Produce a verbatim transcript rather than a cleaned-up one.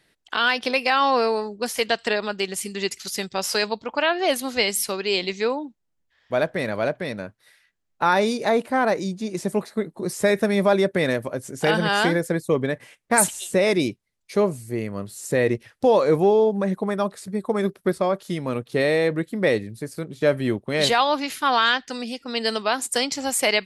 Ai, que legal. Eu gostei da trama dele, assim, do jeito que você me passou. Eu vou procurar mesmo ver sobre ele, viu? Vale a pena, vale a pena. Aí, aí, cara, e de- você falou que co- série também valia a pena. Série também que você Aham. queria saber sobre, né? Cara, Sim. série. Deixa eu ver, mano. Série. Pô, eu vou recomendar um que eu sempre recomendo pro pessoal aqui, mano, que é Breaking Bad. Não sei se você já viu, conhece? Já ouvi falar, tô me recomendando bastante essa série.